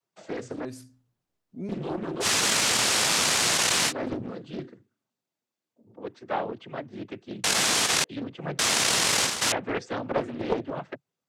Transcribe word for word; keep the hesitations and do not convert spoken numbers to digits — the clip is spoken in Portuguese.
festa, mas uma dica. Vou te dar a última dica aqui. E a última dica. A versão brasileira de uma festa.